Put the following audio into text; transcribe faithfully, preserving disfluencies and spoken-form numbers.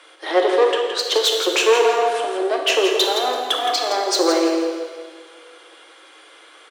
The Hereford was just patrolling from the natural tower twenty miles away.